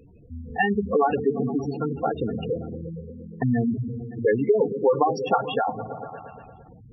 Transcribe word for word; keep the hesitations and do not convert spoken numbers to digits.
and a lot of bits and pieces from the Flageolet kit. And then there you go, Warbot's Chop Shop.